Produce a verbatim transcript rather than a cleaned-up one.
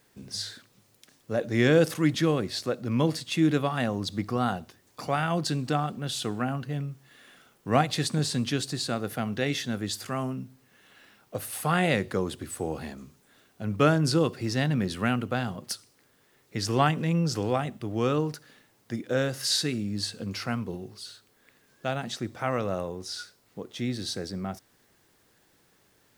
Let the earth rejoice, let the multitude of isles be glad. Clouds and darkness surround him. Righteousness and justice are the foundation of his throne. A fire goes before him and burns up his enemies round about. His lightnings light the world. The earth sees and trembles. That actually parallels what Jesus says in Matthew.